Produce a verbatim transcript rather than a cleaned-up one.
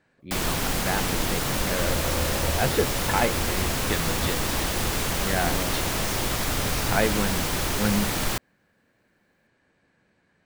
You know, my back is taken care of. That's just tight, dude. Get legit. Yeah. It's tight when when